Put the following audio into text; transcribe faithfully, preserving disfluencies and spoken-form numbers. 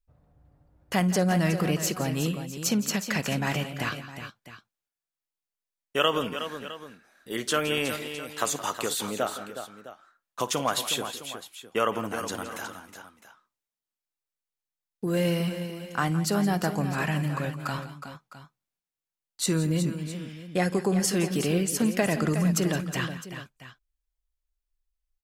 단정한 얼굴의 직원이 침착하게 말했다. 여러분, 일정이 다소 바뀌었습니다. 걱정 마십시오. 여러분은 안전합니다. 왜 안전하다고 말하는 걸까? 주우는 야구공 솔기를 손가락으로 문질렀다.